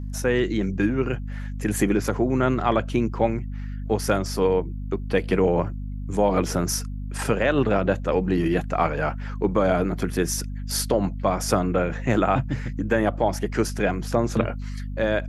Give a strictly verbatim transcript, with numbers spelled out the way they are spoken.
sig i en bur till civilisationen, alla King Kong. Och sen så upptäcker då varelsens föräldrar detta och blir ju jättearga och börjar naturligtvis stompa sönder hela den japanska kustremsan sådär. Eh,